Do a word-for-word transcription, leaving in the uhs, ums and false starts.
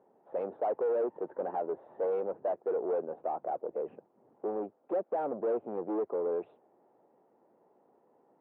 same cycle rates, it's going to have the same effect that it would in a stock application. When we get down to braking a vehicle, there's